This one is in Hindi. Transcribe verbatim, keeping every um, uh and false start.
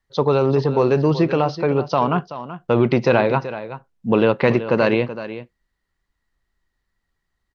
बच्चों को जल्दी से बोल दे, दूसरी क्लास का भी बच्चा हो ना तो भी टीचर आएगा, बोलेगा क्या दिक्कत आ रही है।